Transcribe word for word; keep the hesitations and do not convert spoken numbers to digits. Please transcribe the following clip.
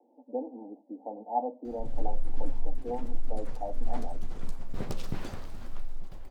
wenden sich die von den Arbeitgebern verlangten Qualifikationen und Fähigkeiten erneut.